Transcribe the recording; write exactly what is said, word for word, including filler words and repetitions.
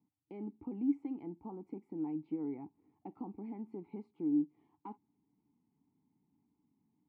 in Policing and Politics in Nigeria, A Comprehensive History,